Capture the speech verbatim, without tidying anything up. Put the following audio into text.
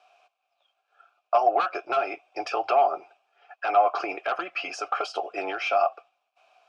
I'll work at night until dawn, and I'll clean every piece of crystal in your shop.